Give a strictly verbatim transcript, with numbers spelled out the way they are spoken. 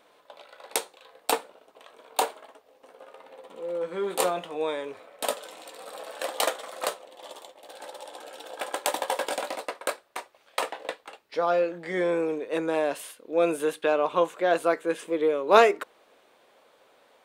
Uh, who's going to win? Dragoon M S wins this battle. Hope you guys like this video. Like!